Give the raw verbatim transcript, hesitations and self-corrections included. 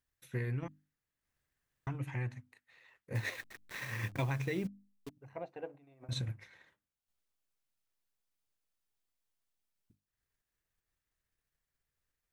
في نوع عنه في حياتك. او هتلاقيه ب خمس تلاف جنيه مثلا.